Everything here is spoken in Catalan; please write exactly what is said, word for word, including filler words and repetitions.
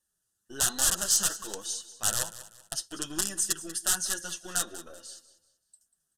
La mort de Cercós, però, es produí en circumstàncies desconegudes.